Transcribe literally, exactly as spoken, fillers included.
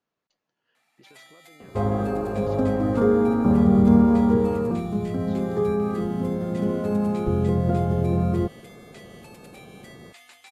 Після складення